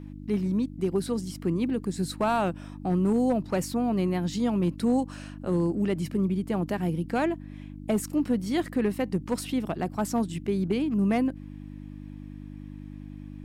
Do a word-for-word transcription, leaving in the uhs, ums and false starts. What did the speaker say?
les limites des ressources disponibles, que ce soit en eau, en poissons, en énergie, en métaux euh, ou la disponibilité en terres agricoles. Est-ce qu'on peut dire que le fait de poursuivre la croissance du P I B nous mène